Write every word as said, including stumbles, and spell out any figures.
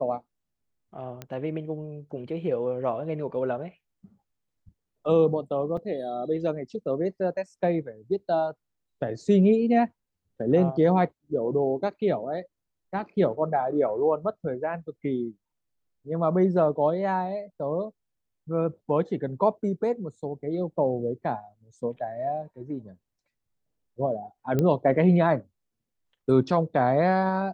cậu ạ. Ờ, tại vì mình cũng cũng chưa hiểu rõ cái ngành của cậu lắm ấy. Ờ, bọn tớ có thể ờ, bây giờ ngày trước tớ viết ờ, test case phải viết ờ, phải suy nghĩ nhé, phải lên Ờ, kế hoạch biểu đồ các kiểu ấy, các kiểu con đà điểu luôn, mất thời gian cực kỳ. Nhưng mà bây giờ có a i ấy, tớ vừa- tớ chỉ cần copy paste một số cái yêu cầu với cả một số cái cái gì nhỉ, gọi là à đúng rồi, cái cái hình ảnh từ trong cái